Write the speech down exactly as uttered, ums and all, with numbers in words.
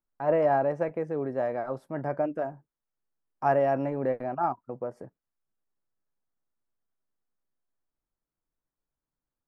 अरे यार ऐसा कैसे उड़ जाएगा, उसमें ढक्कन तो है। अरे यार नहीं उड़ेगा ना ऊपर से।